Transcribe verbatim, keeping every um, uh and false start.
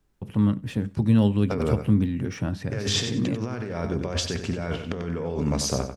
Toplumun işte bugün olduğu gibi Evet. toplum biliniyor şu an Ee, siyaset Şey bilimi. diyorlar ya abi, baştakiler böyle olmasa